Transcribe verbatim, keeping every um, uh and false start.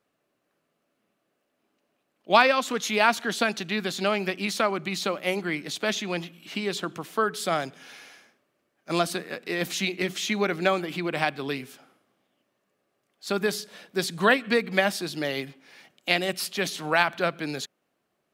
Why else would she ask her son to do this, knowing that Esau would be so angry, especially when he is her preferred son, unless if she, if she would have known that he would have had to leave? So this, this great big mess is made, and it's just wrapped up in this